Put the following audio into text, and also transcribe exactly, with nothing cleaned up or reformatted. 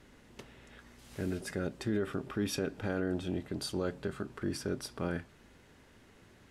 And it's got two different preset patterns, and you can select different presets by